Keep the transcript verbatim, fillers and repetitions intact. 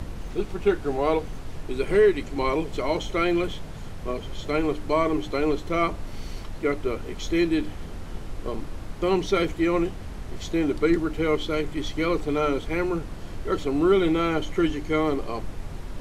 This particular model is a heritage model. It's all stainless, uh, stainless bottom, stainless top. It's got the extended um, thumb safety on it, extended beaver tail safety, skeletonized hammer. Got some really nice Trijicon uh,